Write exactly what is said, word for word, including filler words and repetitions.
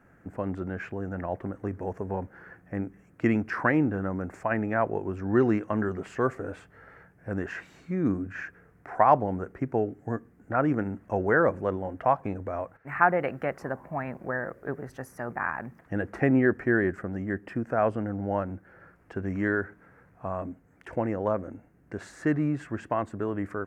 funds initially, and then ultimately both of them, and getting trained in them and finding out what was really under the surface and this huge problem that people weren't not even aware of, let alone talking about. How did it get to the point where it was just so bad? In a ten-year period from the year two thousand one to the year um, twenty eleven, the city's responsibility for